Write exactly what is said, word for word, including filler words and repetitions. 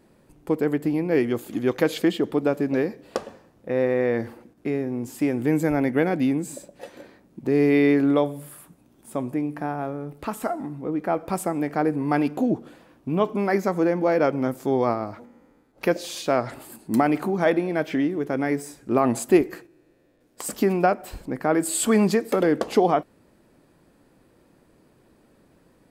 put everything in there. If you, if you catch fish, you put that in there. Uh, in Saint Vincent and the Grenadines, they love something called passam. What we call passam, they call it manicou. Nothing nicer for them boy than for uh, catch uh, manicou hiding in a tree with a nice long stick. Skin that, they call it swinge it, so they throw it.